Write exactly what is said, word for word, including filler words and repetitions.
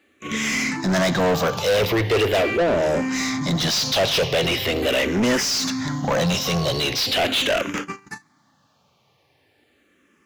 And then I go over every bit of that wall and just touch up anything that I missed or anything that needs touched up.